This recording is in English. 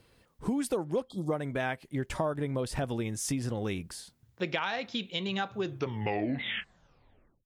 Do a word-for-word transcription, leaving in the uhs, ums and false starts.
Who's the rookie running back you're targeting most heavily in seasonal leagues? The guy I keep ending up with the most